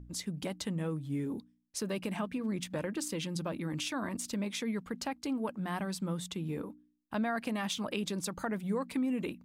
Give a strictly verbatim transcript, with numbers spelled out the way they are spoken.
who get to know you, so they can help you reach better decisions about your insurance to make sure you're protecting what matters most to you. American National agents are part of your community,